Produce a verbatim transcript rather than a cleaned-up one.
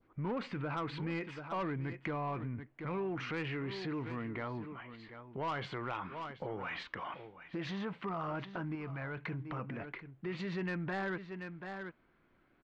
Most of the housemates are in the garden. Not all treasure is silver and gold, mate. Why is the rum always gone? This is a fraud on the American public. This is an embarrassment.